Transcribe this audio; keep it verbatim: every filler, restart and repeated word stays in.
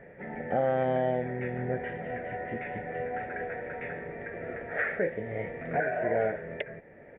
Um, freaking heck, I just forgot.